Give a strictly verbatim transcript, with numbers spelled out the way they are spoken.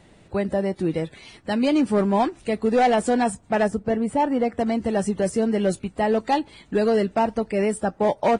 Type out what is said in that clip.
cuenta de Twitter. También informó que acudió a las zonas para supervisar directamente la situación del hospital local luego del parto que destapó otra